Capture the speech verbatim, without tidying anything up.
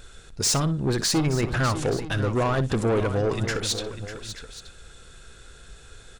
The sun was exceedingly powerful, and the ride devoid of all interest.